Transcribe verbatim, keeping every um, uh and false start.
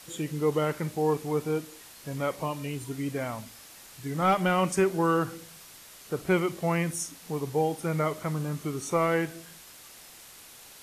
so you can go back and forth with it, and that pump needs to be down. Do not mount it where the pivot points, where the bolts end out coming in through the side.